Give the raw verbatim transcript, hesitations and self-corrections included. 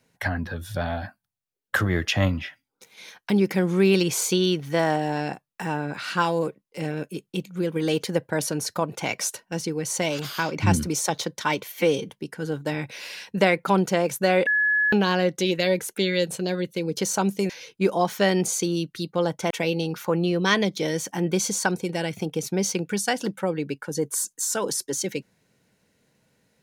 kind of uh, career change. And you can really see the uh, how uh, it, it will relate to the person's context, as you were saying, how it has mm. to be such a tight fit because of their their context, their personality, their experience and everything, which is something you often see people attend training for new managers. And this is something that I think is missing precisely probably because it's so specific.